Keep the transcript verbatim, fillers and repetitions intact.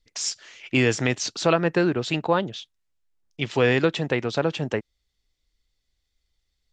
Y The Smiths solamente duró cinco años. Y fue del ochenta y dos al ochenta y tres.